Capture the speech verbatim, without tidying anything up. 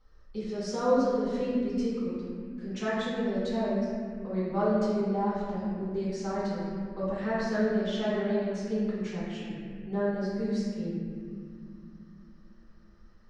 If the soles of the feet be tickled, contraction of the toes, or involuntary laughter, would be excited, or perhaps only a shuddering and skin contraction, known as goose skin.